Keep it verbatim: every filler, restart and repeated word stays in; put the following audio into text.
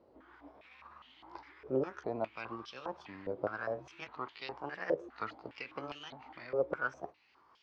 Некоторые напарники очень мне понравились. Мне только это нравится, то что ты понимаешь мои вопросы.